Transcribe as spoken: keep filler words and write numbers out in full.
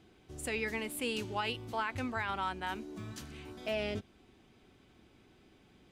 So you're gonna see white, black, and brown on them. And